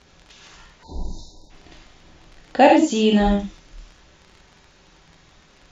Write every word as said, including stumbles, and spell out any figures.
корзина,